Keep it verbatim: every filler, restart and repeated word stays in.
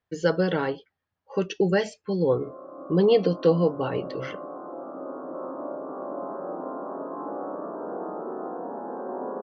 Забирай, хоч увесь полон, мені до того байдуже.